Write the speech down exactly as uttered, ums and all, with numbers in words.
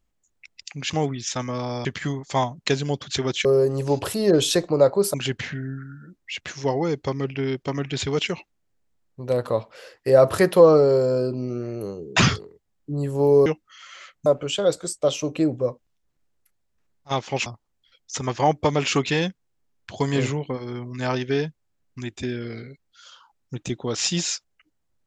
Donc, franchement, oui, ça m'a. J'ai pu. Enfin, quasiment toutes ces voitures. Euh, niveau prix, euh, je sais que Monaco, ça. Donc, j'ai pu. J'ai pu voir, ouais, pas mal de, pas mal de ces voitures. D'accord. Et après, toi, euh, niveau un peu cher, est-ce que ça t'a choqué ou pas? Ah, franchement, ça m'a vraiment pas mal choqué. Premier Hmm. jour, euh, on est arrivé. On était, euh, on était quoi, six.